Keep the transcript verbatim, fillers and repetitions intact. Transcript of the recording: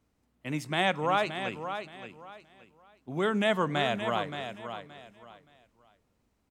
And he's mad and rightly. He's mad rightly. We're never mad, We're never right. mad right.